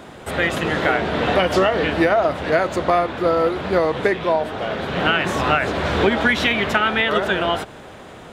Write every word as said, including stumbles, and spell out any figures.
Space in your car. That's right. Yeah, yeah. It's about uh, you know a big golf bag. Nice, nice. Well, we appreciate your time, man. All Looks right. like an awesome.